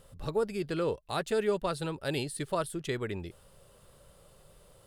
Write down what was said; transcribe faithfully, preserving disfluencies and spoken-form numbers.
భగవద్గీతలో ఆచార్యోపాసనం అని సిఫార్సు చేయబడింది.